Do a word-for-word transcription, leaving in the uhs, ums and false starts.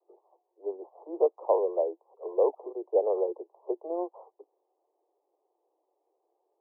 The receiver correlates a locally generated signal